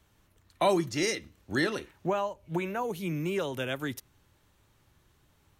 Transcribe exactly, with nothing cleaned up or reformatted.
Oh, he did? Really? Well, we know he kneeled at every time.